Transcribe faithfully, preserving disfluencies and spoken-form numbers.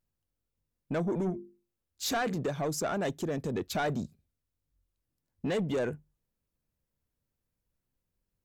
Na hudu, Chadi da Hausa ana kiranta da Chadi. Na biyar,